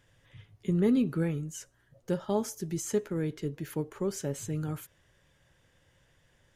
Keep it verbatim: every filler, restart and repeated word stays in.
In many grains, the hulls to be separated before processing are